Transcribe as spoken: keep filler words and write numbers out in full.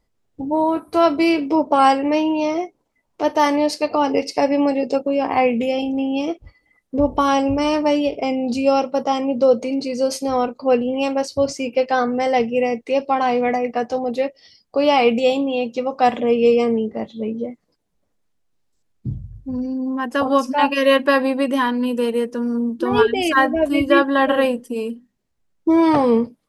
वो तो अभी भोपाल में ही है। पता नहीं उसका कॉलेज का भी मुझे तो कोई आइडिया ही नहीं है। भोपाल में वही एनजीओ और पता नहीं दो तीन चीजें उसने और खोली हैं, बस वो उसी के काम में लगी रहती है। पढ़ाई वढ़ाई का तो मुझे कोई आइडिया ही नहीं है कि वो कर रही है या नहीं कर रही है। हम्म, मतलब और वो अपने उसका करियर पे अभी भी ध्यान नहीं दे रही है। तुम नहीं तुम्हारे दे रही वो साथ अभी ही भी जब लड़ कर। रही थी। हम्म।